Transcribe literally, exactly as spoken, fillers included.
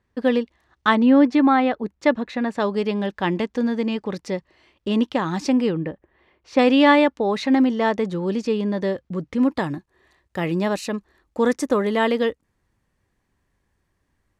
കളിൽ അനുയോജ്യമായ ഉച്ചഭക്ഷണ സൗകര്യങ്ങൾ കണ്ടെത്തുന്നതിനെക്കുറിച്ച് എനിക്ക് ആശങ്കയുണ്ട്. ശരിയായ പോഷണമില്ലാതെ ജോലി ചെയ്യുന്നത് ബുദ്ധിമുട്ടാണ്. കഴിഞ്ഞ വർഷം കുറച്ച് തൊഴിലാളികൾ